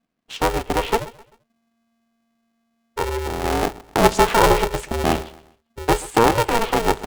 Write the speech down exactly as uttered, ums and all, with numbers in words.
شوفي كده حلو. انا بصراحة انا بحب اسكندرية بس اقولك على حاجة